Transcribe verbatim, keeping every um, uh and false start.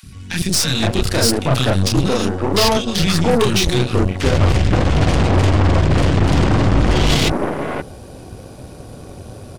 Официальный подкаст интернет-журнала школа жизни точка ру.